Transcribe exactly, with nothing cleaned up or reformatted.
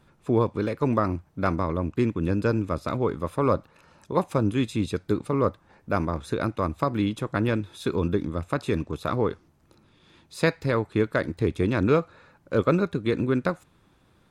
phù hợp với lẽ công bằng, đảm bảo lòng tin của nhân dân và xã hội vào pháp luật, góp phần duy trì trật tự pháp luật, đảm bảo sự an toàn pháp lý cho cá nhân, sự ổn định và phát triển của xã hội. Xét theo khía cạnh thể chế nhà nước, ở các nước thực hiện nguyên tắc